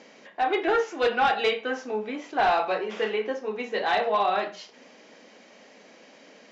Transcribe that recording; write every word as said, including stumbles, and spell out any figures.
I mean, those were not latest movies lah, but it's the latest movies that I watched.